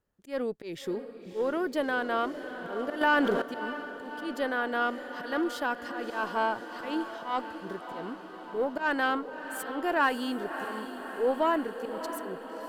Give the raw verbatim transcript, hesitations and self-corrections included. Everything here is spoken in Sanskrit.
नृत्यरूपेषु गोरोजनानां बङ्गलानृत्यं, कुकीजनानां हलं शाखायाः है हाक् नृत्यं, मोगानां संगरायी नृत्यं, ओवा नृत्यं च सन्ति।